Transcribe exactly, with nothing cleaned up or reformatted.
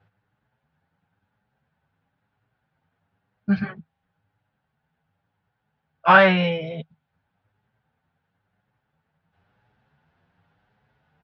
Hı hı. Ay!